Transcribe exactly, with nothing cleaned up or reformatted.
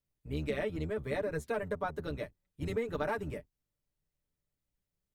நீங்க இனிமே வேற ரெஸ்டாரண்ட்ட பாத்துக்கங்க. இனிமே இங்க வராதீங்க.